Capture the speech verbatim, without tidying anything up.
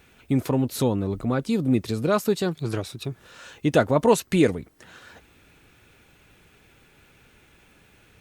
информационный локомотив. Дмитрий, здравствуйте. Здравствуйте. Итак, вопрос первый.